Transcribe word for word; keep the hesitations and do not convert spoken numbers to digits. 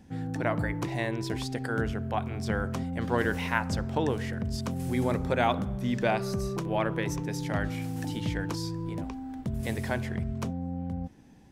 put out great pens or stickers or buttons or embroidered hats or polo shirts. We want to put out the best water-based discharge t-shirts, you know, in the country.